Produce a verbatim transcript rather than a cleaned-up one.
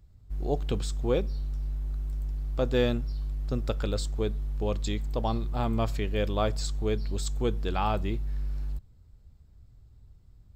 واكتب سكويد، بعدين تنتقل لسكويد بورجيك. طبعا اهم ما في غير لايت سكويد وسكويد العادي.